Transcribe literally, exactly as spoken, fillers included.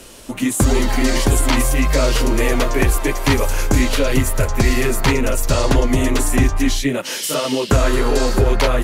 Drugi su im krivi što su isti i kažu nema perspektiva. Priča ista, trideset dina, stalno minus i tišina. Samo da je ovo, da je